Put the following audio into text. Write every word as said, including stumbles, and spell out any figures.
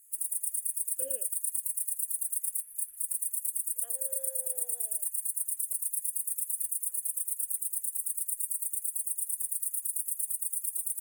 うん。ああ。